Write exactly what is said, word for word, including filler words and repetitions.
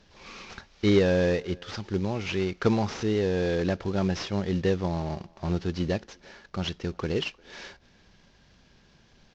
Et, euh, et tout simplement, j'ai commencé euh, la programmation et le dev en, en autodidacte quand j'étais au collège.